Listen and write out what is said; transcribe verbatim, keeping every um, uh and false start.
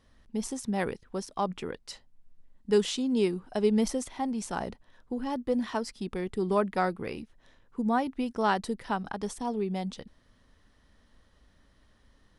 Missus Merritt was obdurate, though she knew of a Missus Handyside who had been housekeeper to Lord Gargrave, who might be glad to come at the Salary mentioned.